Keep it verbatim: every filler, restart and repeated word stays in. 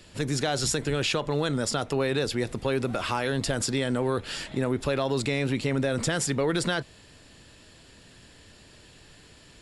I think these guys just think they're going to show up and win, and that's not the way it is. We have to play with a higher intensity. I know we're, you know, we played all those games, we came with that intensity, but we're just not